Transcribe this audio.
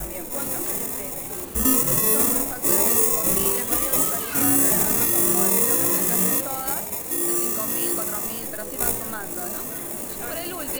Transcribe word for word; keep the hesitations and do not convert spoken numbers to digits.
Por el último,